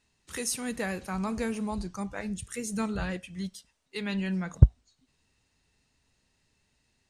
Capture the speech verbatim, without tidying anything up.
Pression était un engagement de campagne du président de la République, Emmanuel Macron.